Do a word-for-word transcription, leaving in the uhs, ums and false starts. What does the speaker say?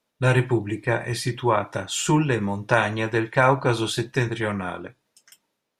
La repubblica è situata sulle montagne del Caucaso settentrionale.